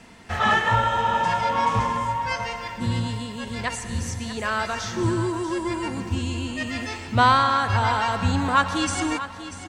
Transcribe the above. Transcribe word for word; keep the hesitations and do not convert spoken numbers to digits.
I nasi sfinava asciuti, ma la bimba chi su